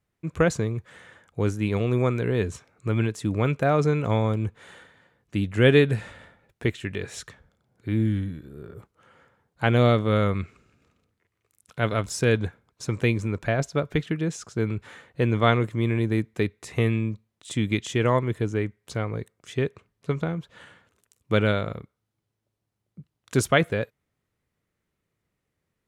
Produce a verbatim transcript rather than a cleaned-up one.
pressing was the only one there is. Limited to one thousand on the dreaded picture disc. Ooh. I know I've um I've I've said some things in the past about picture discs, and in the vinyl community they, they tend to get shit on because they sound like shit sometimes. But uh despite that,